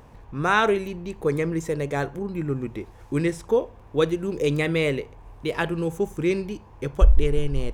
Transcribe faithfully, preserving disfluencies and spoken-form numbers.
maaro liɗɗi ko ñamri Sénégal ɓurdi lollude UNESCO waɗi ɗum e ñamele ɗe aduna fof rendi e poɗɗe renede